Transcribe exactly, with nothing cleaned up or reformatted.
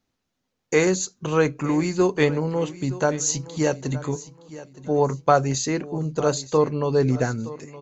Es recluido en un hospital psiquiátrico por padecer un trastorno delirante.